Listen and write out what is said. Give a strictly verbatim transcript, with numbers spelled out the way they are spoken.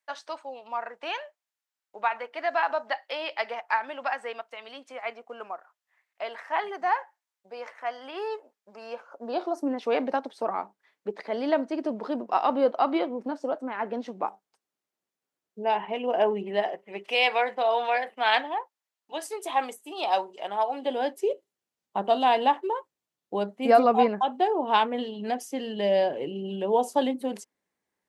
أشطفه مرتين، وبعد كده بقى بابدأ إيه أجه أعمله بقى زي ما بتعمليه أنتِ عادي كل مرة. الخل ده بيخلّيه بيخ بيخلص من النشويات بتاعته بسرعة، بتخلّيه لمّا تيجي تطبخيه بيبقى أبيض، أبيض وفي نفس الوقت ما يعجنش في بعض. لأ حلو أوي، لأ تركاية برضه أول مرة أسمع عنها. بُصّي أنتِ حمستيني أوي، أنا هاقوم دلوقتي هاطلّع اللحمة وابتدي يالّا بقى بينا. أحضّر وهاعمل نفس ال الوصفة اللي أنتِ قُلتِ